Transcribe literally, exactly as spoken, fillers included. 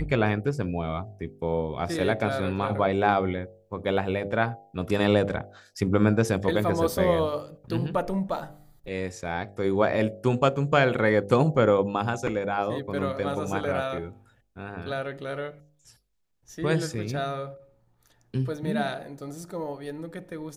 que la gente se mueva, tipo, hacer sí, la claro, canción más claro. bailable, porque las letras no tienen letra, simplemente se enfoca el en que se peguen. famoso tumpa tumpa. Exacto, igual el tumpa tumpa del reggaetón, pero más acelerado, sí, con un tempo más, más rápido. Ajá. Claro, claro. Sí, pues lo he sí. escuchado. Pues mira, entonces como viendo que te gusta